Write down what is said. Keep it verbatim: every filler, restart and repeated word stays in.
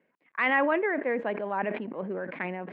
And I wonder if there's like a lot of people who are kind of